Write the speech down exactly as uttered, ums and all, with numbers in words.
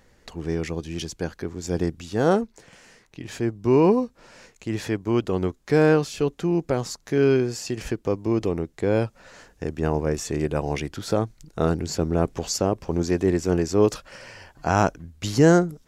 Trouvez aujourd'hui, j'espère que vous allez bien, qu'il fait beau, qu'il fait beau dans nos cœurs surtout, parce que s'il ne fait pas beau dans nos cœurs, eh bien on va essayer d'arranger tout ça. Hein, nous sommes là pour ça, pour nous aider les uns les autres à bien